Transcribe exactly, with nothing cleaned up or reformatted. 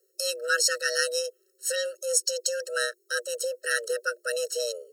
एक वर्षका लागि फिल्म इन्स्टिट्युटमा अतिथि प्राध्यापक पनि थिइन्।